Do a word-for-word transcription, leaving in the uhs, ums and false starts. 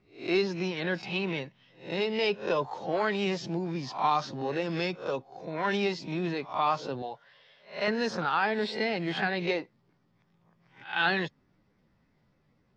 is the entertainment. They make the corniest movies possible. They make the corniest music possible. And listen, I understand you're trying to get... I understand.